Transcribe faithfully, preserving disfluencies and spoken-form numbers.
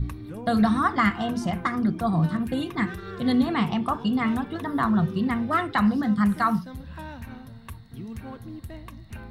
Từ đó là em sẽ tăng được cơ hội thăng tiến nè. Cho nên nếu mà em có kỹ năng nói trước đám đông là kỹ năng quan trọng để mình thành công.